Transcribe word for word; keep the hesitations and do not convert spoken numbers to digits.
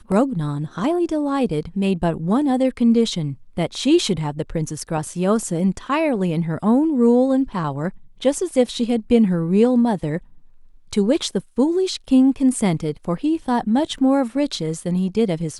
Grognon, highly delighted, made but one other condition, that she should have the Princess Graciosa entirely in her own rule and power, just as if she had been her real mother, to which the foolish king consented, for he thought much more of riches than he did of his